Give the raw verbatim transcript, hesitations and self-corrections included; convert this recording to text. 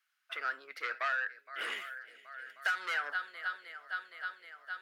on YouTube are thumbnail, thumbnail, thumbnail, thumbnail, thumbnail.